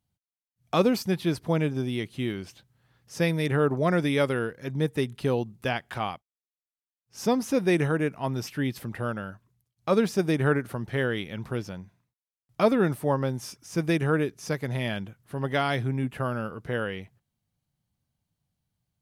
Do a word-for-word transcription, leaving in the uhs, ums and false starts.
Other snitches pointed to the accused, saying they'd heard one or the other admit they'd killed that cop. Some said they'd heard it on the streets from Turner. Others said they'd heard it from Perry in prison. Other informants said they'd heard it secondhand from a guy who knew Turner or Perry.